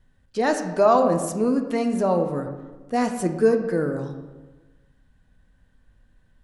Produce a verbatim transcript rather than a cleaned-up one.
Just go and smooth things over. That's a good girl.